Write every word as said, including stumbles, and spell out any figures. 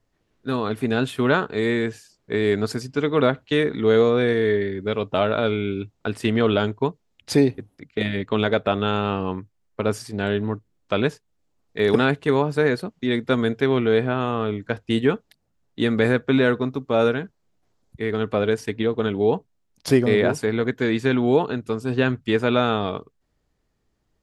No, al final Shura es, eh, no sé si te recordás que luego de derrotar al, al simio blanco, Sí, que, que con la katana para asesinar inmortales, eh, una vez que vos haces eso, directamente volvés al castillo y en vez de pelear con tu padre, eh, con el padre de Sekiro, con el búho, sí, con el eh, búho. haces lo que te dice el búho, entonces ya empieza la,